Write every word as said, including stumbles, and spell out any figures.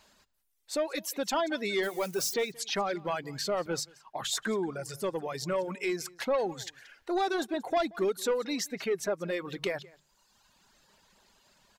So it's the time of the year when the state's childminding service, or school as it's otherwise known, is closed. The weather's been quite good, so at least the kids have been able to get